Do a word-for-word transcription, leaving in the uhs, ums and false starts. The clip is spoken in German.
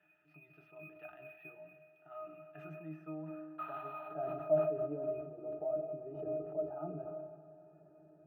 Das war mit der Einführung. Ähm, es ist nicht so, dass ich äh, die Software hier und irgendwo sofort, die will ich ja sofort haben.